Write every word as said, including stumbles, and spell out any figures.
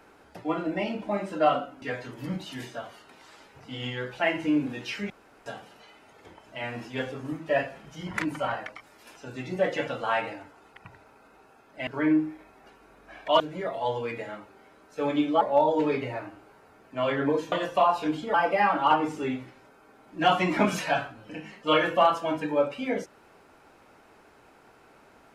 One of the main points about you have to root yourself. So you're planting the tree yourself, and you have to root that deep inside. So to do that, you have to lie down and bring all of your all the way down. So when you lie all the way down, and all your emotional thoughts from here lie down, obviously nothing comes out. So all your thoughts want to go up here.